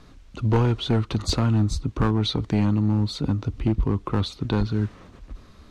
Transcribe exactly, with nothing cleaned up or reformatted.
The boy observed in silence the progress of the animals and the people across the desert.